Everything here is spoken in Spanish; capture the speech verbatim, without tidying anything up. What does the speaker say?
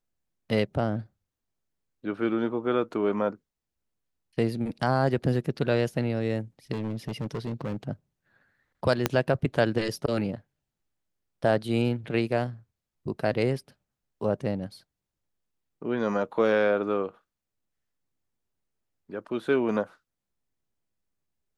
Epa, Yo fui el único que la tuve mal. seis mi- ah, yo pensé que tú lo habías tenido bien, seis mil seiscientos cincuenta. ¿Cuál es la capital de Estonia? ¿Tallin, Riga, Bucarest o Atenas? Uy, no me acuerdo. Ya puse una.